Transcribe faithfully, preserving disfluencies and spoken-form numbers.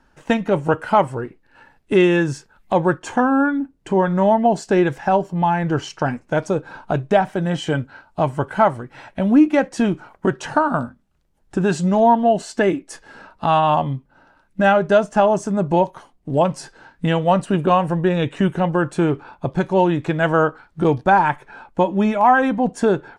think of recovery is a return to a normal state of health, mind, or strength. That's a, a definition of recovery. And we get to return to this normal state. Um, now, it does tell us in the book, once, you know, once we've gone from being a cucumber to a pickle, you can never go back. But we are able to